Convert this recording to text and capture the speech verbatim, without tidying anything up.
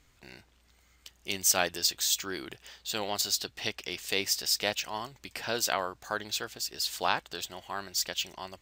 inside this extrude. So it wants us to pick a face to sketch on. Because our parting surface is flat, there's no harm in sketching on the